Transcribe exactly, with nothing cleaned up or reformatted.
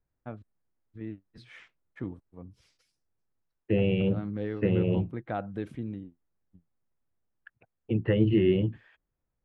às vezes chuva. Então é Sim, meio, meio sim, complicado definir. entendi.